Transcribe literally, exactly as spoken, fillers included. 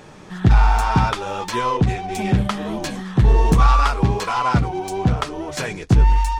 I love your Indian food. Ooh, da da do, da da do, da do. Sing it to me.